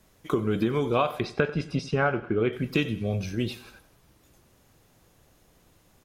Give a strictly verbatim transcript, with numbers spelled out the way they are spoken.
comme le démographe et statisticien le plus réputé du monde juif.